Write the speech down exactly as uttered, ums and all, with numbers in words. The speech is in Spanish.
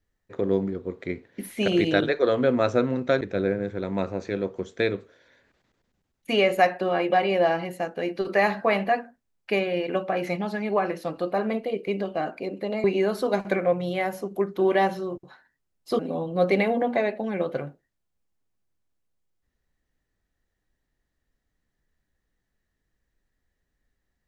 Colombia, porque capital de Sí, Colombia más al montaña, capital de Venezuela más hacia lo costero. sí, exacto, hay variedad, exacto. Y tú te das cuenta que los países no son iguales, son totalmente distintos. Cada quien tiene cuidado su gastronomía, su cultura, su, su, no, no tiene uno que ver con el otro.